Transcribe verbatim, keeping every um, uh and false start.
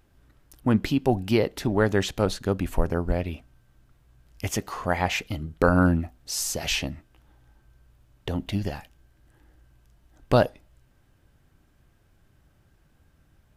when people get to where they're supposed to go before they're ready. It's a crash and burn session. Don't do that. But